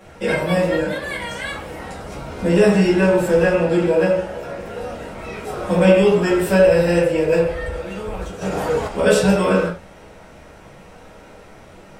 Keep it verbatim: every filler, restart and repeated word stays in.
من يهده الله فلا مضل له ومن يضلل فلا هادي له وأشهد أن